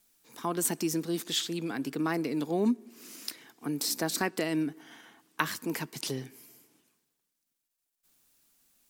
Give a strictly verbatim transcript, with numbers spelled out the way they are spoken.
Paulus hat diesen Brief geschrieben an die Gemeinde in Rom und da schreibt er im achten Kapitel: